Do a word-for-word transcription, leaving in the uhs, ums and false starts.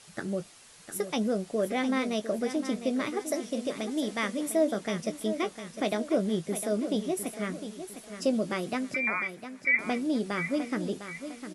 Sức ảnh hưởng của drama này cộng với chương trình khuyến mãi hấp dẫn khiến tiệm bánh mì bà Huynh rơi vào cảnh chật kín khách, phải đóng cửa nghỉ từ sớm vì hết sạch hàng. Trên một bài đăng, bánh mì bà Huynh khẳng định